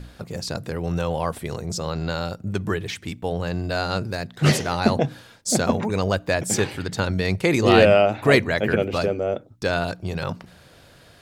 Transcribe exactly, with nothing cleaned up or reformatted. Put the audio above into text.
Guests out there will know our feelings on uh, the British people and uh, that cursed Isle. So we're going to let that sit for the time being. Katy lied. Yeah, great record. I can understand but, that. Uh, you know,